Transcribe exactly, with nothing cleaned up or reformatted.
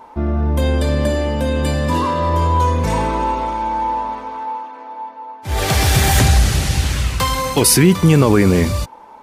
Освітні новини.